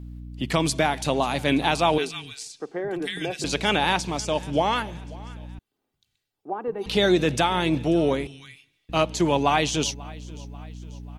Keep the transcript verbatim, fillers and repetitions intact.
He comes back to life. And as I was preparing this message, I kind of asked myself, why? Why did they carry the dying boy up to Elijah's?